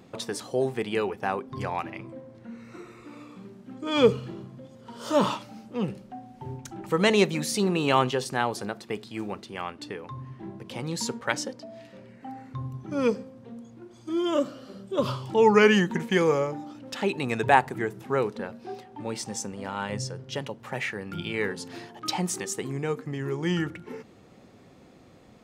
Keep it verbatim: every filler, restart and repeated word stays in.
Watch this whole video without yawning. For many of you, seeing me yawn just now was enough to make you want to yawn too. But can you suppress it? Already you can feel a tightening in the back of your throat, a moistness in the eyes, a gentle pressure in the ears, a tenseness that you know can be relieved.